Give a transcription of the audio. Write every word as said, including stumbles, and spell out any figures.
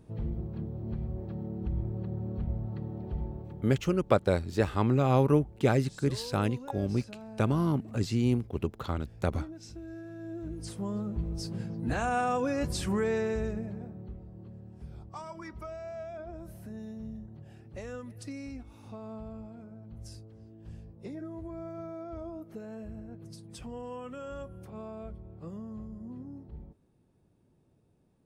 مےٚ چھنہٕ پتہ ز حملہ آورو کیٛاز کٔرۍ سانہ قومٕکۍ تمام عظیم کتب خانہٕ تباہ۔